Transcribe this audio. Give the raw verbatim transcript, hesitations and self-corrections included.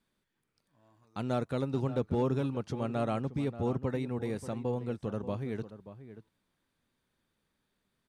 அன்னார் கலந்து கொண்ட போர்கள் மற்றும் அன்னார் அனுப்பிய போர்படையினுடைய சம்பவங்கள் தொடர்பாக எடுத்து